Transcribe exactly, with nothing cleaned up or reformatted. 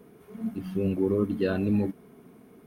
ifunguro rya nimugoroba